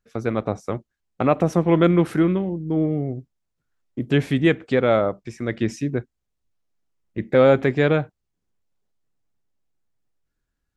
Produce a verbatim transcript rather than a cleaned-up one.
fazer natação. A natação, pelo menos no frio, não, não interferia, porque era piscina aquecida. Então até que era.